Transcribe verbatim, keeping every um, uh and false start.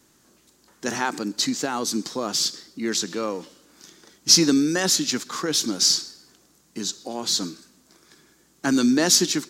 that happened two thousand plus years ago. You see, the message of Christmas is awesome. And the message of